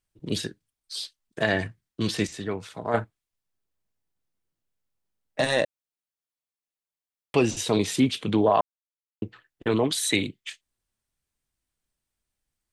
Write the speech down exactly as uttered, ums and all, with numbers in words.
Não sei, é, não sei se você já ouviu falar. É, posição em si, tipo, do álbum, eu não sei.